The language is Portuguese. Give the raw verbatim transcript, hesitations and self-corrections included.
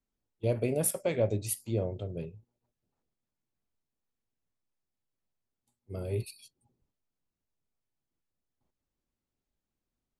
E é bem nessa pegada de espião também. Mas